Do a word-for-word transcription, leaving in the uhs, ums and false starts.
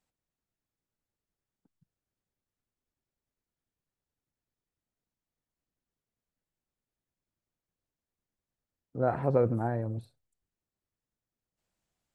لا، حصلت معايا مثلا.